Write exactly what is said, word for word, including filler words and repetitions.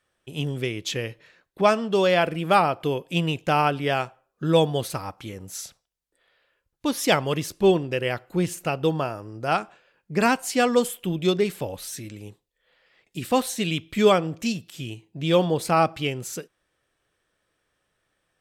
invece, quando è arrivato in Italia l'Homo sapiens? Possiamo rispondere a questa domanda grazie allo studio dei fossili. I fossili più antichi di Homo sapiens